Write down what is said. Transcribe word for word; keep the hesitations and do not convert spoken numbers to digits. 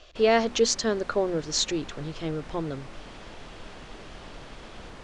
Pierre had just turned the corner of the street when he came upon them.